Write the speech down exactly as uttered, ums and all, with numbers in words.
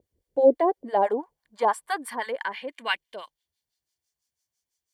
पोटात लाडू जास्तच झाले आहेत वाटतं